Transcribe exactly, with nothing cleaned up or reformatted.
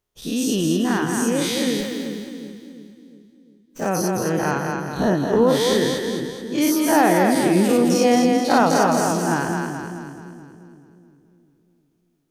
提你那些事，告诉了他很多事，因在人群中间照到你满。